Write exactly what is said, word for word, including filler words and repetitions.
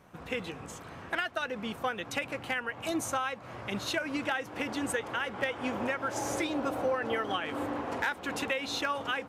pigeons. And I thought it'd be fun to take a camera inside and show you guys pigeons that I bet you've never seen before in your life. After today's show, I